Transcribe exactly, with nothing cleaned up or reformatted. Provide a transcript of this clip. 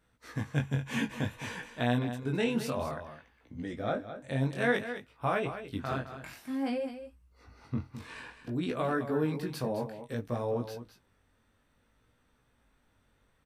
and, and the names are Miguel and Eric. Hi, Keaton. Hi. We are going to talk about